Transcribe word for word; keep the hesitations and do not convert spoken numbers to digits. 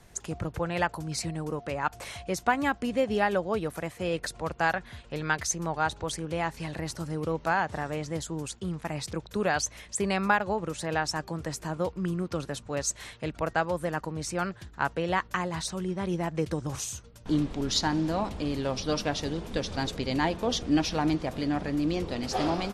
que propone la Comisión Europea. España pide diálogo y ofrece exportar el máximo gas posible hacia el resto de Europa a través de sus infraestructuras. Sin embargo, Bruselas ha contestado minutos después. El portavoz de la Comisión apela a la solidaridad de todos. Impulsando eh, los dos gasoductos transpirenaicos, no solamente a pleno rendimiento en este momento,